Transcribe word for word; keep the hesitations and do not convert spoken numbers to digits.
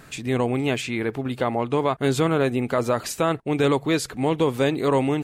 și din România și Republica Moldova în zonele din Kazahstan, unde locuiesc moldoveni, români